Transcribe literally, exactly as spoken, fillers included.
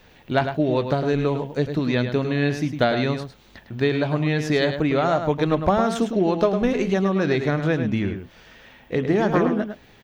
las cuotas de los estudiantes universitarios de las universidades privadas, porque no pagan su cuota un mes y ya no le dejan rendir. Eh, debe haber una,